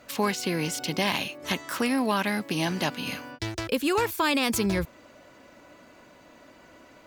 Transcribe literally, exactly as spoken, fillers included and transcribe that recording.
four Series today at Clearwater B M W. If you are financing your